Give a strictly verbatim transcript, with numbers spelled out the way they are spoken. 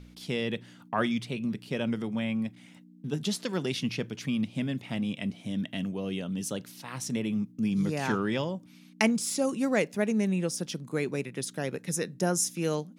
kid? Are you taking the kid under the wing? The, just the relationship between him and Penny and him and William is like fascinatingly mercurial. Yeah. And so you're right. Threading the needle is such a great way to describe it because it does feel